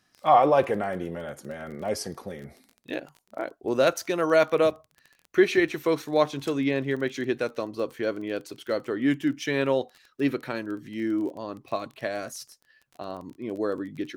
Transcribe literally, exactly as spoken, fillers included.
Oh, I like a ninety minutes, man. Nice and clean. Yeah. All right. Well, that's going to wrap it up. Appreciate you folks for watching till the end here. Make sure you hit that thumbs up if you haven't yet. Subscribe to our YouTube channel. Leave a kind review on podcasts, um, you know, wherever you get your